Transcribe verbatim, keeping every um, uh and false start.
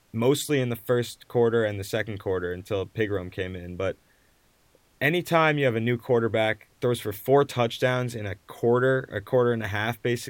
mostly in the first quarter and the second quarter until Pigram came in. But anytime you have a new quarterback, throws for four touchdowns in a quarter, a quarter and a half, basically.